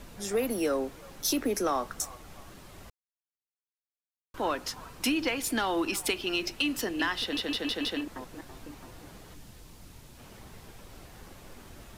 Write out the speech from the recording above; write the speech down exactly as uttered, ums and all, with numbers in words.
Radio. Keep it locked. D J Snow is taking it international.